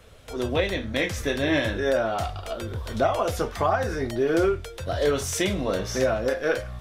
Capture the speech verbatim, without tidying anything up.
The way they mixed it in. Yeah, that was surprising, dude. It was seamless. Yeah, it, it,